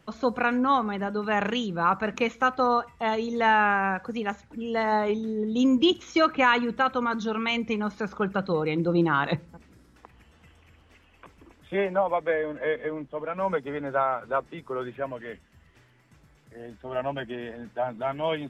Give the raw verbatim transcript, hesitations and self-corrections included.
soprannome da dove arriva, perché è stato eh, il, così, la, il, il, l'indizio che ha aiutato maggiormente i nostri ascoltatori a indovinare. Sì, no, vabbè, è un, è, è un soprannome che viene da, da piccolo, diciamo che è il soprannome che da, da noi in